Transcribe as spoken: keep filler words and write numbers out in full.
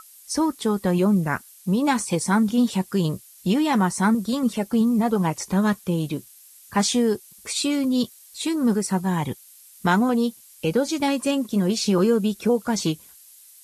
総長と呼んだ、水瀬参議百院、湯山参議百院などが伝わっている。歌集、句集に、春無草がある。孫に、江戸時代前期の医師及び教科史、